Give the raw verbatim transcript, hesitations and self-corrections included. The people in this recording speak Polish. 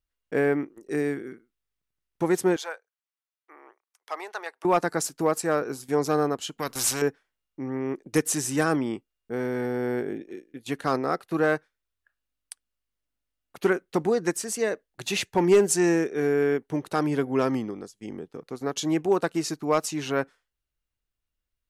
yy, yy, powiedzmy, że yy, pamiętam, jak była taka sytuacja związana na przykład z yy, decyzjami yy, dziekana, które, które to były decyzje gdzieś pomiędzy yy, punktami regulaminu, nazwijmy to. To znaczy nie było takiej sytuacji, że